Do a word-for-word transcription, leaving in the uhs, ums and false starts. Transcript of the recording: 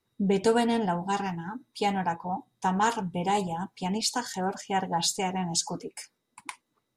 Beethovenen laugarrena, pianorako, Tamar Beraia pianista georgiar gaztearen eskutik.